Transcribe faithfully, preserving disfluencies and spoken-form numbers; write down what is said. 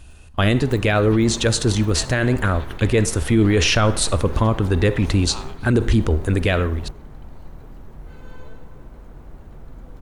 I entered the galleries just as you were standing out against the furious shouts of a part of the deputies and the people in the galleries.